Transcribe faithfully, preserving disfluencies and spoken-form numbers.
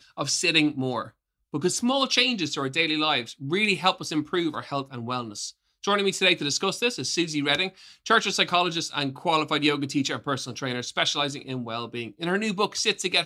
of sitting more, because small changes to our daily lives really help us improve our health and wellness. Joining me today to discuss this is Susie Redding, chartered psychologist and qualified yoga teacher and personal trainer specializing in well-being. In her new book, Sit to Get